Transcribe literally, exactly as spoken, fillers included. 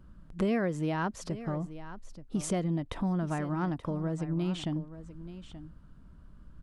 There is the obstacle, he said in a tone of ironical resignation.